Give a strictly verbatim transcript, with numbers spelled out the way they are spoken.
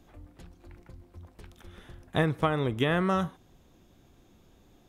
And finally gamma.